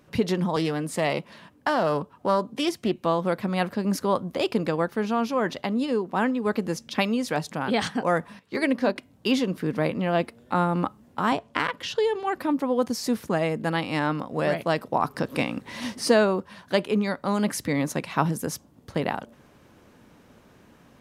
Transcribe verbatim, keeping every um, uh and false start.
pigeonhole you and say, oh, well, these people who are coming out of cooking school, they can go work for Jean-Georges. And you, why don't you work at this Chinese restaurant? Yeah. Or you're going to cook Asian food, right? And you're like, um, I actually am more comfortable with a souffle than I am with right. like wok cooking. So like in your own experience, like how has this played out?